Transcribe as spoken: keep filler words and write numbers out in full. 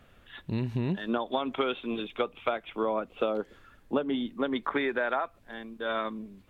Mm-hmm. And not one person has got the facts right. So let me let me clear that up, and um,